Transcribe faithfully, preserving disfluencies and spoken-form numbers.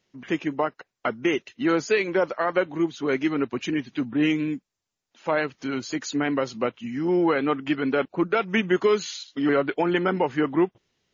take you back a bit. You're saying that other groups were given opportunity to bring five to six members, but you were not given that. Could that be because you are the only member of your group?